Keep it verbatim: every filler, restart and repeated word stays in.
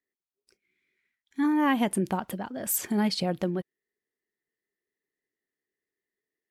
I had some thoughts about this, and I shared them with